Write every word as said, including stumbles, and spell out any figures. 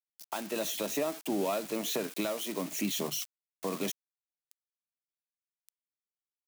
Ante la situación actual tenemos que ser claros y concisos, porque